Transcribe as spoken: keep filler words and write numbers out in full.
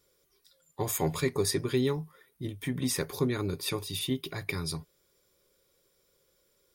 Enfant précoce et brillant, il publie sa première note scientifique à quinze ans.